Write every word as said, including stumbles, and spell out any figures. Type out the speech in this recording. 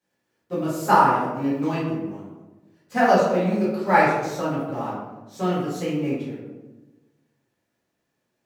the Messiah, the anointed one. Tell us, are you the Christ, the Son of God, Son of the same nature?